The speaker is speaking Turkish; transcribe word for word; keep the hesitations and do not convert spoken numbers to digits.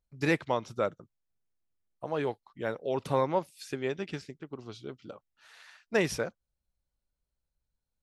direkt mantı derdim. Ama yok. Yani ortalama seviyede kesinlikle kuru fasulye pilav. Neyse.